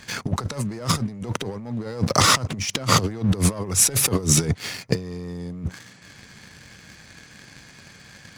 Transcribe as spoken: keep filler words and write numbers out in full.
הוא כתב ביחד עם דוקטור אלמוג ביארת אחת משתי אחריות דבר לספר הזה.